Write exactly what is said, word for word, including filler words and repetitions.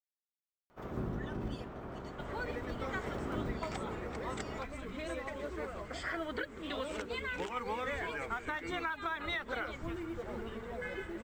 Отойди на два метра.